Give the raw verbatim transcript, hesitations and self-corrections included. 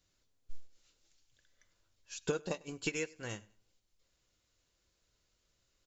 что то интересное